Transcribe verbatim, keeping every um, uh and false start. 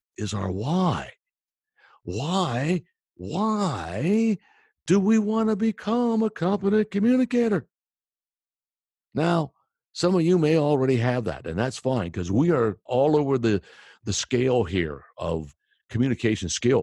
is our why. Why, why do we want to become a competent communicator? Now, some of you may already have that, and that's fine, because we are all over the, the scale here of communication skill.